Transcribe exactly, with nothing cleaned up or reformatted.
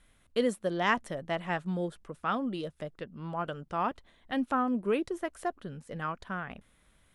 It is the latter that have most profoundly affected modern thought and found greatest acceptance in our time.